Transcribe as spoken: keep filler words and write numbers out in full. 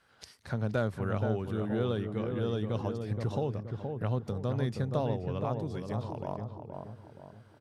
看看大夫，然后我就约了一个约了一个好几天之后的，然后等到那天到了，我的拉肚子已经好了。